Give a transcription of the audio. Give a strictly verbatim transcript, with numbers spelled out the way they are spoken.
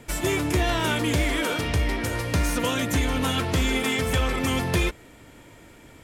Снегами свой дивно перевернутый